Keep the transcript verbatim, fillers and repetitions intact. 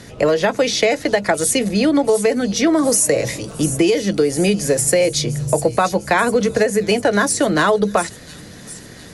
Ela já foi chefe da Casa Civil no governo Dilma Rousseff e, desde dois mil e dezessete, ocupava o cargo de presidenta nacional do partido.